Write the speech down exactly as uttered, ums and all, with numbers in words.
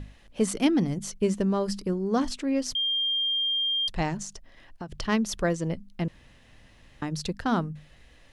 His Eminence is the most illustrious past, of times present, and times to come.